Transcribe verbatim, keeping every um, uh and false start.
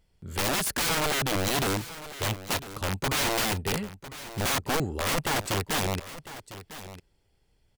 వేసవికాలంలోని నీరు ఎంత కంపుగా ఉందంటే నాకు వాంతి వచ్చేట్టు అయింది.